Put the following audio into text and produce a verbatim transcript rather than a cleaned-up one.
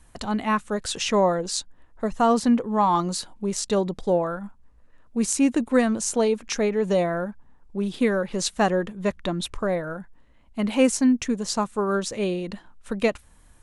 On Afric's shores, her thousand wrongs we still deplore. We see the grim slave trader there, we hear his fettered victim's prayer, and hasten to the sufferer's aid, forgetful